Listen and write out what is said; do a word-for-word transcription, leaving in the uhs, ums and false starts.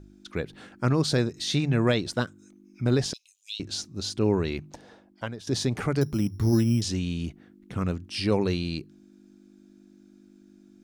script, and also that she narrates that Melissa narrates the story, and it's this incredibly breezy, kind of jolly